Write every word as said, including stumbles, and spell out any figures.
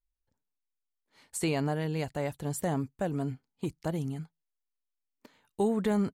Senare letade jag efter en stämpel men hittade ingen. Orden